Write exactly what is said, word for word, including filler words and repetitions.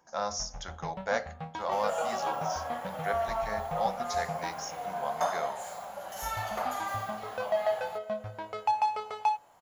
us to go back to our easels and replicate all the techniques in one go.